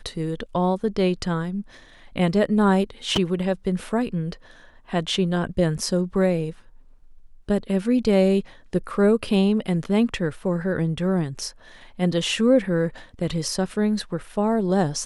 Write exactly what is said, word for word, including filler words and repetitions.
solitude all the daytime, and at night she would have been frightened had she not been so brave. But every day the crow came and thanked her for her endurance, and assured her that his sufferings were far less